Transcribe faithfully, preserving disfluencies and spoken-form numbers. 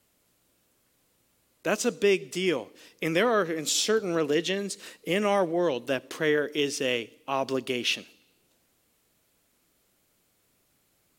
That's a big deal. And there are in certain religions in our world that prayer is an obligation.